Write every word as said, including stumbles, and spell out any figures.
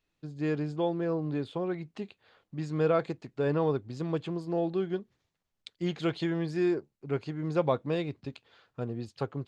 Biz diye rezil olmayalım diye. Sonra gittik. Biz merak ettik, dayanamadık. Bizim maçımızın olduğu gün ilk rakibimizi rakibimize bakmaya gittik. Hani biz takım